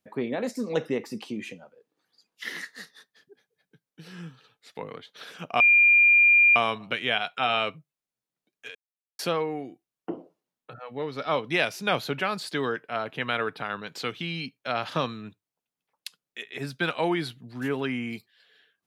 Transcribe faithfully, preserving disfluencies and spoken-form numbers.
Queen. I just didn't like the execution of it. Spoilers. Uh, um, but yeah. Uh, so uh, what was it? Oh, yes. No. So Jon Stewart uh, came out of retirement. So he uh, um, has been always really